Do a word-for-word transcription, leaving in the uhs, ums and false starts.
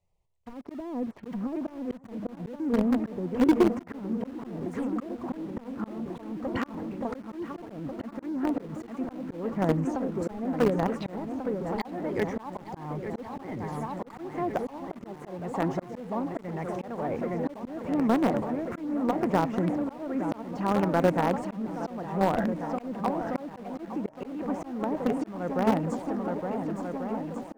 Packer bags with high value samples written in Patients come to find single point dot com the pack for free shipping for three hundred sixty-five returns. Planning for your next trip, for your next elevate your travel style, your travel style. Queen has all the jet-setting essentials you want for your next getaway. European linen, premium luggage options, buttery soft Italian leather bags, and so much more. Also, fifty to eighty percent less than similar brands. Similar brands. Similar brands.